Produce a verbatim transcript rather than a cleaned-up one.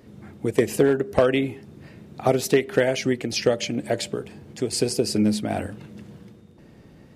with a third-party, out-of-state crash reconstruction expert to assist us in this matter.